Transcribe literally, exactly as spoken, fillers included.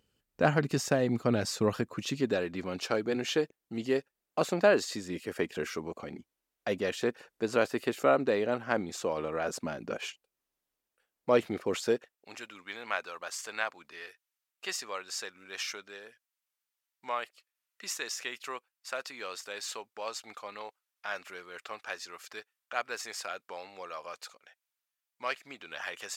در حالی که سعی میکنه از سوراخ کوچیک در لیوان چای بنوشه، میگه آسان‌تر از چیزیه که فکرش رو بکنی. اگرچه وزارت کشورم دقیقاً همین سوالا رو از من داشت. مایک میپرسه اونجا دوربین مداربسته نبوده؟ کسی وارد سلولش شده؟ مایک پیست اسکیت رو ساعت یازده صبح باز میکنه و اندرو اورتون پذیرفته قبل از این ساعت با اون ملاقات کنه. مایک میدونه هر کسی